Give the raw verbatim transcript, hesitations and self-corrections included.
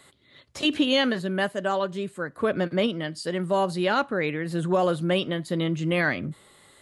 T P M is a methodology for equipment maintenance that involves the operators as well as maintenance and engineering.